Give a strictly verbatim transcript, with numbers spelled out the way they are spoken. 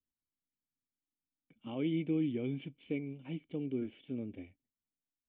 아이돌 연습생 할 정도의 수준은 돼.